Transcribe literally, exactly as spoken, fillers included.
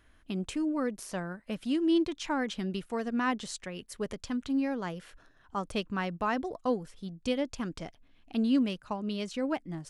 In two words, sir, if you mean to charge him before the magistrates with attempting your life, I'll take my Bible oath he did attempt it, and you may call me as your witness."